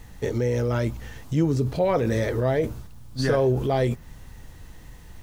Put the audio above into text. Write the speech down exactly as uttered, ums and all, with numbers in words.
And man, like, you was a part of that, right? Yeah. So, like,